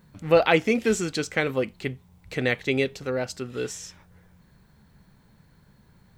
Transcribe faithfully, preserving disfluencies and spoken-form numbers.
But I think this is just kind of like co- connecting it to the rest of this.